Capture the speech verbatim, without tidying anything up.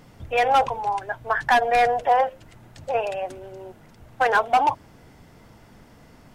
siendo como los más candentes, eh, bueno, vamos